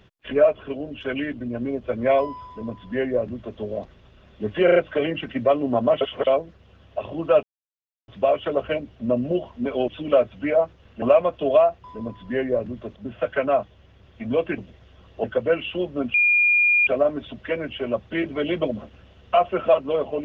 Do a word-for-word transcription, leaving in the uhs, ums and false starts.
קריאת חירום שלי, בנימין נתניהו, למצביעי יהדות התורה. לפי הסקרים שקיבלנו ממש עכשיו, אחוז ההצבעה שלכם נמוך מאוד. צאו להצביע עולם התורה למצביעי יהדות התורה. בסכנה, אם לא תרדו, או לקבל שוב ממשלה מסוכנת של לפיד וליברמן. אף אחד לא יכול